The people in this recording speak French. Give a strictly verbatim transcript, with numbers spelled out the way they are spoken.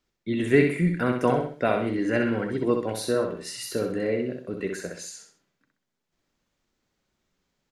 Il vécut un temps parmi les Allemands libre-penseurs de Sisterdale au Texas.